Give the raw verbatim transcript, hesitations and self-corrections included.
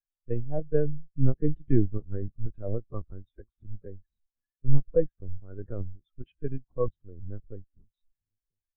They had then nothing to do but raise the metallic buffers fixed in the base, and replace them by the guns which fitted closely in their places.